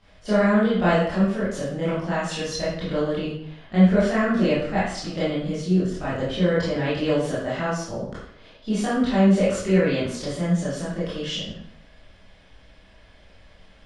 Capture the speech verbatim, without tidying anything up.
Surrounded by the comforts of middle-class respectability, and profoundly oppressed even in his youth by the Puritan ideals of the household, he sometimes experienced a sense of suffocation.